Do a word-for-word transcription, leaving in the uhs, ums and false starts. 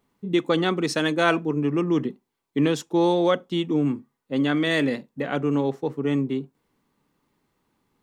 Yiɗi ko nyamri Senegal ɓurndi lollude, UNESCO watti ɗum e nyamele ɗe aduna o fof rendi.